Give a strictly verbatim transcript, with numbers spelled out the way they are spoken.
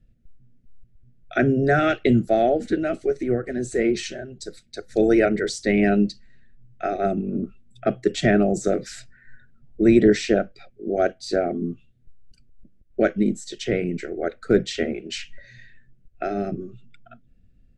I'm not involved enough with the organization to, to fully understand um, up the channels of leadership what um, what needs to change or what could change. Um,